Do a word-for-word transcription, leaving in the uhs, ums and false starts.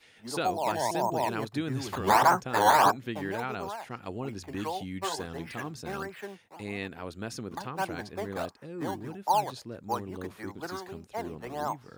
So, by simply, and I was doing this for a long time, I couldn't figure it out. I was trying, I wanted this big, huge sounding tom sound, and I was messing with the tom tracks and realized, oh, what if I just let more low frequencies come through on the reverb?